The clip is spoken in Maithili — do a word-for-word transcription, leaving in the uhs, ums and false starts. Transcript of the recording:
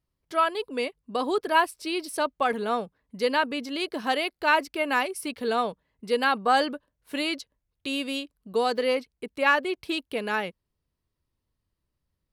ट्रॉनिकमे बहुत रास चीजसब पढ़लहुँ जेना बिजलीक हरेक काज केनाय सिखलहुँ जेना बल्ब, फ्रिज, टीवी, गोदरेज इत्यादि ठीक केनाय।